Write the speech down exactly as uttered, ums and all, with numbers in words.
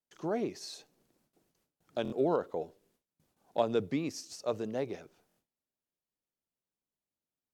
Grace, an oracle on the beasts of the Negev.